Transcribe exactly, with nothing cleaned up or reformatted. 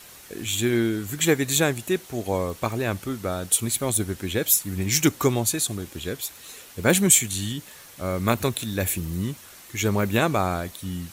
Je, vu que je l'avais déjà invité pour euh, parler un peu bah, de son expérience de B P J E P S, il venait juste de commencer son B P J E P S, et bah, je me suis dit, euh, maintenant qu'il l'a fini, que j'aimerais bien bah, qu'il